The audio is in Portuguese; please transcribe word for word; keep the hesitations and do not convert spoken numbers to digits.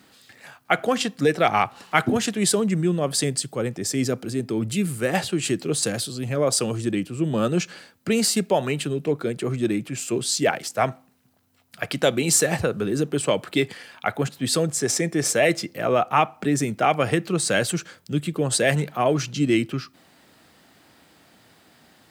A Constitu... Letra A. A Constituição de mil novecentos e quarenta e seis apresentou diversos retrocessos em relação aos direitos humanos, principalmente no tocante aos direitos sociais, tá? Aqui tá bem certa, beleza, pessoal? Porque a Constituição de sessenta e sete, ela apresentava retrocessos no que concerne aos direitos